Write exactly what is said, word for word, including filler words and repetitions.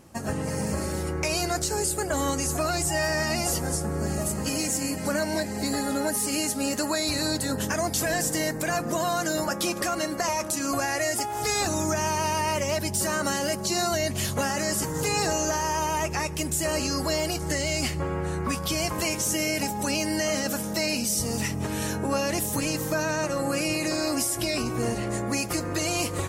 Ain't no choice when all these voices. It's easy when I'm with you, no one sees me the way you do. I don't trust it, but I want to. I keep coming back to why does it feel right every time I let you in? Why does it feel like I can tell you anything? We can't fix it if we never face it. What if we find a way to escape it? We could be